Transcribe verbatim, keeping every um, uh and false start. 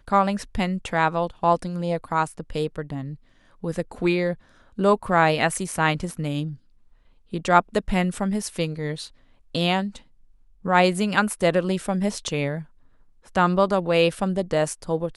Carling's pen travelled haltingly across the paper then, with a queer, low cry as he signed his name. He dropped the pen from his fingers and, rising unsteadily from his chair, stumbled away from the desk toward